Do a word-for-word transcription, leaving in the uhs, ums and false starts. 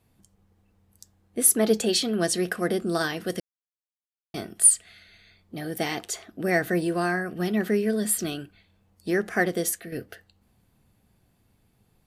This meditation was recorded live with audience. Know that wherever you are, whenever you're listening, you're part of this group.